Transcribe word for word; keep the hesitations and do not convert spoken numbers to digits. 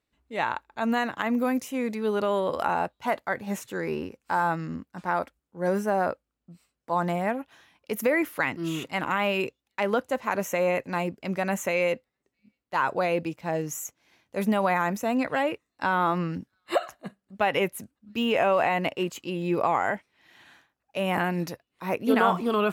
Yeah. And then I'm going to do a little uh, pet art history um, about Rosa Bonheur. It's very French. Mm. And I, I looked up how to say it, and I am going to say it that way because there's no way I'm saying it right. Um, but it's B O N H E U R. And I, you you're know, not, you're not a